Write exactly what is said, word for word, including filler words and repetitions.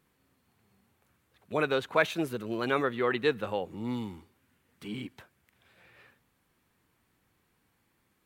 One of those questions that a number of you already did the whole, mmm, deep.